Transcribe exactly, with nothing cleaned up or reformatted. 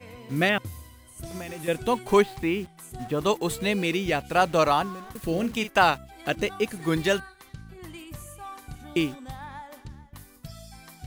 ਮੈਂ ਮੈਨੇਜਰ ਤੋਂ ਖੁਸ਼ ਸੀ ਜਦੋਂ ਉਸਨੇ ਮੇਰੀ ਯਾਤਰਾ ਦੌਰਾਨ ਮੈਨੂੰ ਫੋਨ ਕੀਤਾ ਅਤੇ ਇੱਕ ਗੁੰਝਲ